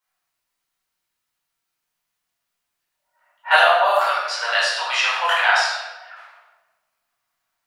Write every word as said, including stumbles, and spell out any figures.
Hello and welcome to the Let's Talk Azure podcast.